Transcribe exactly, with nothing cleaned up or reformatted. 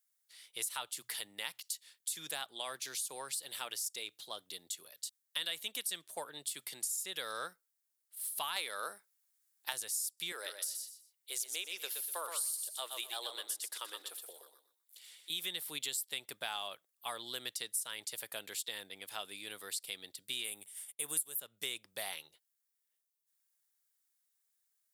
is how to connect to that larger source and how to stay plugged into it. And I think it's important to consider fire as a spirit is maybe the first of the elements to come into form. Even if we just think about our limited scientific understanding of how the universe came into being, it was with a big bang.